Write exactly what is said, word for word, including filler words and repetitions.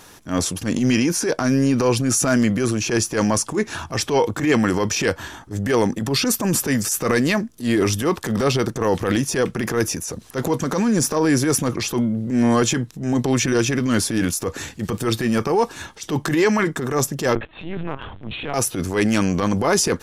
собственно, имерицы, они должны сами, без участия Москвы, а что Кремль вообще в белом и пушистом стоит в стороне и ждет, когда же это кровопролитие прекратится. Так вот, накануне стало известно, что мы получили очередное свидетельство и подтверждение того, что Кремль как раз-таки активно участвует в войне на Донбассе,